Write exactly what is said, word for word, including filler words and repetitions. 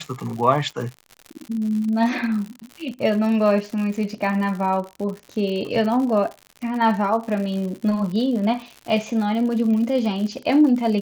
tu não gosta? Não, eu não gosto muito de carnaval porque eu não gosto. Carnaval, pra mim, no Rio, né, é sinônimo de muita gente, é muita